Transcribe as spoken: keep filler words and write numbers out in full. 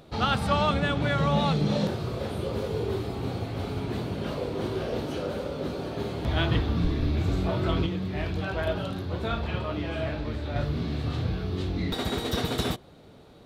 Last song and then we're on. Andy. What's up? What's up?